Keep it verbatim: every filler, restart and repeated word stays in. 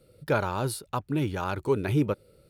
کا راز اپنے یار کو نہیں بتا